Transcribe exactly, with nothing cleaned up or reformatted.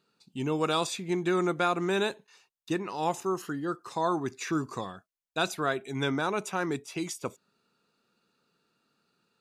You know what else you can do in about a minute? Get an offer for your car with TrueCar. That's right. In the amount of time it takes to